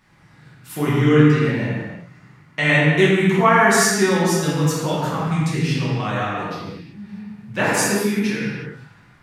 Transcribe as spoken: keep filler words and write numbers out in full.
for your D N A. And it requires skills in what's called computational biology. That's the future.